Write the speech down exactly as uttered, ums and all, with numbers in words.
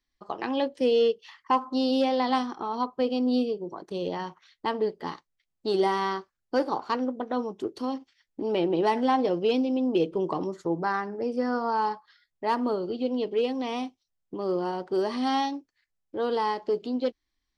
có năng lực thì học gì là là uh, học về ngành gì thì cũng có thể uh, làm được cả, chỉ là hơi khó khăn lúc bắt đầu một chút thôi. Mấy mấy bạn làm giáo viên thì mình biết cũng có một số bạn bây giờ uh, ra mở cái doanh nghiệp riêng nè, mở uh, cửa hàng rồi là tự kinh doanh.